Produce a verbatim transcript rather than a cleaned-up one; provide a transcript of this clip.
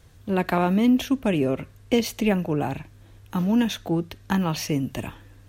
L'acabament superior és triangular, amb un escut en el centre.